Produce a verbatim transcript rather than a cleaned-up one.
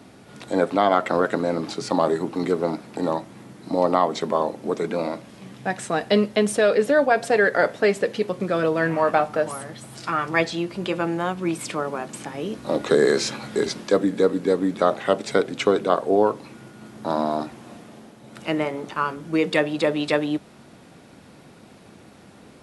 And if not, I can recommend them to somebody who can give them, you know, more knowledge about what they're doing. Excellent. And and so is there a website or, or a place that people can go to learn more about this? Of course. Um, Reggie, you can give them the Restore website. Okay, it's, it's w w w dot habitat detroit dot org. Um, and then um, we have w w w